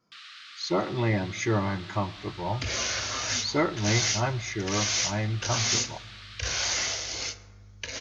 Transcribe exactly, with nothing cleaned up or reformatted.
Certainly I'm sure I'm comfortable. Certainly I'm sure I'm comfortable.